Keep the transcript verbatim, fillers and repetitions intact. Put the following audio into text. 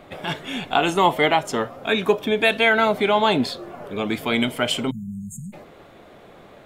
Ah, there's no fear that, sir. I'll go up to my bed there now if you don't mind. I'm going to be fine and fresh with them.